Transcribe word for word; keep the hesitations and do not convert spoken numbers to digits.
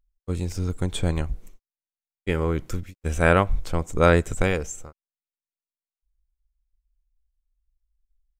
godzin do zakończenia. Nie, bo tu widzę zero. Czemu to dalej tutaj jest?